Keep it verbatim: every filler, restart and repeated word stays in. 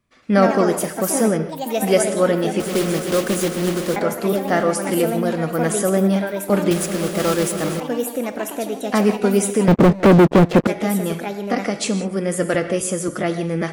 На околицях поселень для створення фіктивних доказів нібито тортур та розстрілів мирного населення ординськими терористами. А відповісти на просте дитяче питання: так а чому ви не заберетеся з України на